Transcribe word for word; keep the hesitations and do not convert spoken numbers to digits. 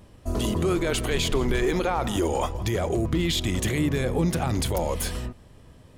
Die Bürgersprechstunde im Radio. Der O B steht Rede und Antwort.